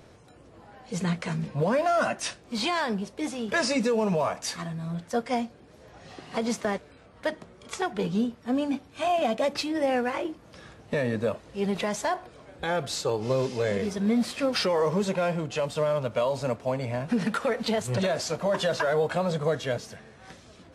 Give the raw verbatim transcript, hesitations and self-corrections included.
He's not coming. Why not? He's young. He's busy. Busy doing what? I don't know. It's okay. I just thought, but it's no biggie. I mean, hey, I got you there, right? Yeah, you do. You gonna dress up? Absolutely. He's a minstrel? Sure. Or who's a guy who jumps around on the bells in a pointy hat? The court jester. Yes, a court jester. I will come as a court jester.